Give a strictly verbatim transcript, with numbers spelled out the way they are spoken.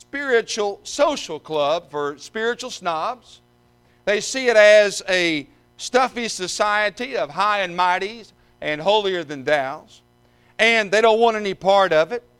spiritual social club for spiritual snobs. They see it as a stuffy society of high and mighties and holier than thous. And they don't want any part of it.